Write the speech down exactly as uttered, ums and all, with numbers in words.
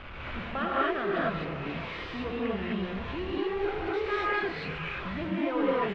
Υπάρχουν άνθρωποι οι οποίοι δεν